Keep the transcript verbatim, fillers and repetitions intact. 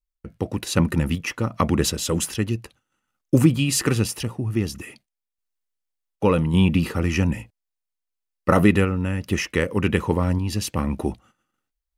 Pokud semkne víčka a bude se soustředit, uvidí skrze střechu hvězdy. Kolem ní dýchaly ženy. Pravidelné, těžké oddechování ze spánku.